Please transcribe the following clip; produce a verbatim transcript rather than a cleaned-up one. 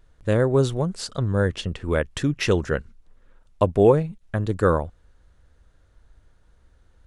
There was once a merchant who had two children, a boy and a girl.